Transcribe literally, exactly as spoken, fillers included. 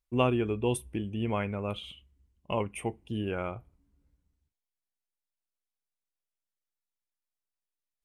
Yıllar yılı dost bildiğim aynalar. Abi çok iyi ya.